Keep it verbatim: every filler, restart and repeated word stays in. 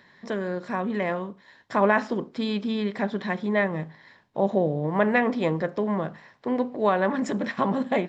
เจอคราวที่แล้ว คราวล่าสุดที่ ที่ครั้งสุดท้ายที่นั่งอะ โอ้โฮ มันนั่งเถียงกับตุ้มอะ ตุ้มก็กลัวแล้ว มันจะมาทำอะไร